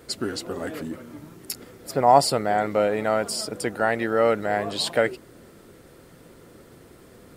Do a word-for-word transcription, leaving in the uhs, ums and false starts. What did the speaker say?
experience been like for you? It's been awesome, man, but, you know, it's it's a grindy road, man. Just got to